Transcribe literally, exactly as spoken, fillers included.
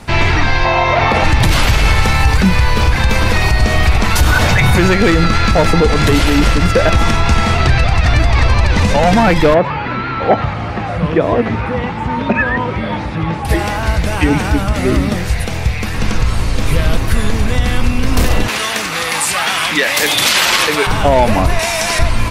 Like physically impossible to beat these things out. Oh my god. Oh my god. Yeah, it, it was, oh my.